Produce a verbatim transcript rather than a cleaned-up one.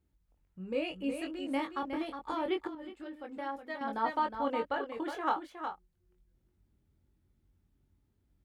में इस म्हीनै अपने हर इक म्यूचुअल फंडै आस्तै मुनाफा थ्होने पर खुश हा।